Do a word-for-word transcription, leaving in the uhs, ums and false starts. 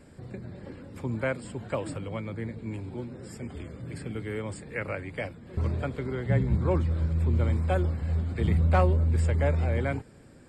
fundar sus causas, lo cual no tiene ningún sentido. Eso es lo que debemos erradicar. Por tanto, creo que hay un rol fundamental del Estado de sacar adelante